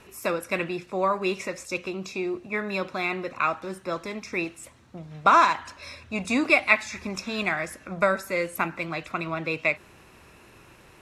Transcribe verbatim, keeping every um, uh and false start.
So it's going to be four weeks of sticking to your meal plan without those built-in treats. But you do get extra containers versus something like twenty-one day fix.